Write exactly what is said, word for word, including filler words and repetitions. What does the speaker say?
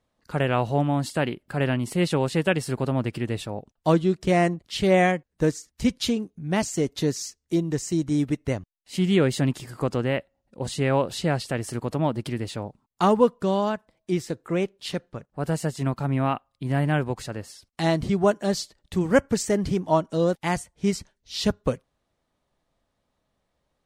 彼らを訪問したり、彼らに聖書を教えたりすることもできるでしょう。Or you can share the teaching messages in the シーディー with them. シーディー を一緒に聞くことで教えをシェアしたりすることもできるでしょう。Our God is a great shepherd. 私たちの神は偉大なる牧者です。And He wants us to represent Him on earth as His shepherd.